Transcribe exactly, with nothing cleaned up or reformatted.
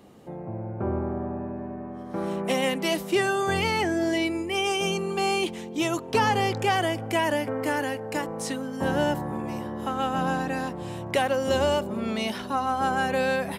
And if you really need me, you gotta, gotta, gotta, gotta, got to love me harder. Gotta love me harder.